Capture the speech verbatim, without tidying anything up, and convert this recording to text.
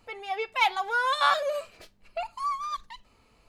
เป็นเมียพี่เป็ดแล้วมึง